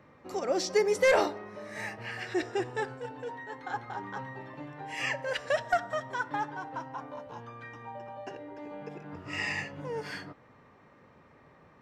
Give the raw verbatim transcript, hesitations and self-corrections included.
殺してみせろ。